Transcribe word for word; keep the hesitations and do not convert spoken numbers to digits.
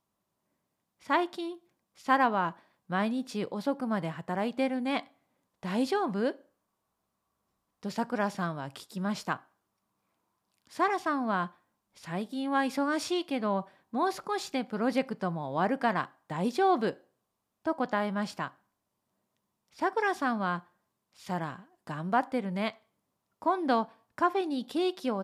最近、サラは毎日遅くまで働いてるね。大丈夫？とさくらさんは聞きました。サラさんは、最近は忙しいけど、もう少しでプロジェクトも終わるから大丈夫。と答えました。さくらさんは、サラ、頑張ってるね。今度カフェにケーキを